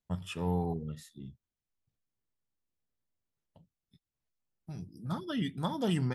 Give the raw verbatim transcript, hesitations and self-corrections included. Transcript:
Much. Oh, I see. Hmm, Now that you now that you